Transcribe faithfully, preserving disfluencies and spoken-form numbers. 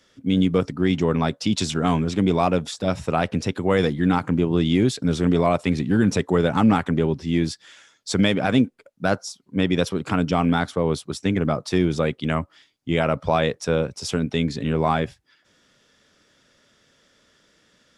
me and you both agree, Jordan, like teach as your own. There's going to be a lot of stuff that I can take away that you're not going to be able to use. And there's going to be a lot of things that you're going to take away that I'm not going to be able to use. So maybe, I think that's, maybe that's what kind of John Maxwell was, was thinking about too, is like, you know, you got to apply it to, to certain things in your life.